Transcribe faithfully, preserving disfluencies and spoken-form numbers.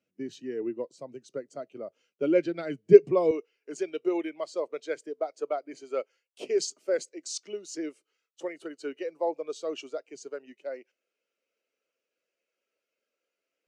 this year. We've got something spectacular. The legend that is Diplo is in the building. Myself, Majestic, back to back. This is a Kiss Fest exclusive twenty twenty-two. Get involved on the socials at Kiss F M U K.